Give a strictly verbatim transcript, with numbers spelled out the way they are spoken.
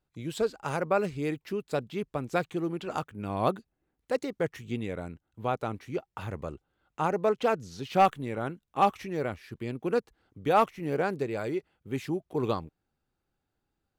یُس حظ أہربل ہیرِ چھُ ژتجی پنژہ کِلومیٖٹر اکھ ناگ تتے پٮ۪ٹھ چھُ یہِ نیران واتان چھُ یہِ أہربل أہربل چھِ اتھ زٕ شاخ نیران اکھ چھُ نیران شُپین کُنتھ بیاکھ چھُ نیران دٔریاے وٮ۪شوٗ کۄلگوم